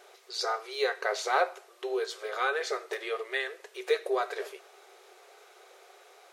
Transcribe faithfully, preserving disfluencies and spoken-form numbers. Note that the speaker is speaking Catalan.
S'havia casat dues vegades anteriorment i té quatre fills.